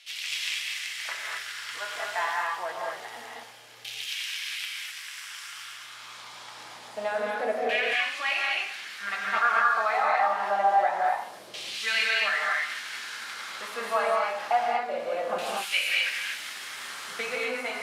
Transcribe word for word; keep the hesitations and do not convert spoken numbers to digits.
Look at that gorgeousness. So now I'm just going to put it in place. I'm going to cover with foil and let it rest. Really important. This is like everything when it comes to steak. The bigger you think